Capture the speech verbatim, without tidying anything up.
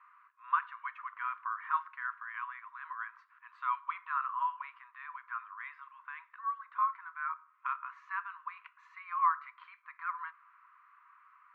much of which would go for health care for illegal immigrants. And so we've done all we can do. We've done the reasonable thing. And we're only talking about a, a seven-week C R to keep the government